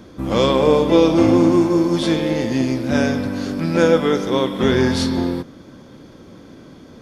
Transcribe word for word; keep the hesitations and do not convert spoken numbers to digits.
of a losing hand. Never thought grace